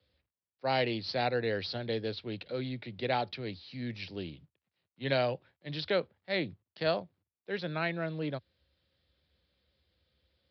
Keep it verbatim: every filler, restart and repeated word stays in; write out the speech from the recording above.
Friday, Saturday, or Sunday this week, O U could get out to a huge lead, you know, and just go, hey, Kel, there's a nine-run lead on